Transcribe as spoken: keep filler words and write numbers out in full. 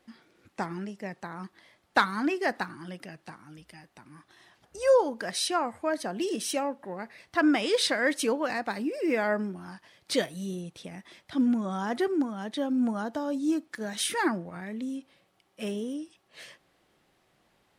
当里个当，当里个当里个当里个当。有个小伙叫李小国，他没事儿就爱把鱼儿摸。这一天，他摸着摸着，摸到一个漩涡里，哎，